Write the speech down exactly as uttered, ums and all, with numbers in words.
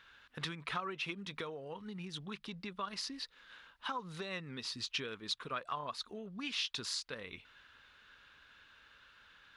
and to encourage him to go on in his wicked devices? How then, Missus Jervis, could I ask or wish to stay?